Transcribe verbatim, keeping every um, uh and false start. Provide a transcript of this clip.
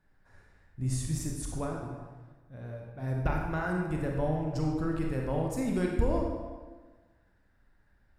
les Suicide Squad, euh, ben Batman qui était bon, Joker qui était bon. Tu sais, ils veulent pas